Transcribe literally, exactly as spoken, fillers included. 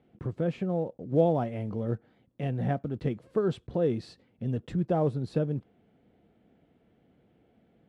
professional walleye angler and happened to take first place in the two thousand seven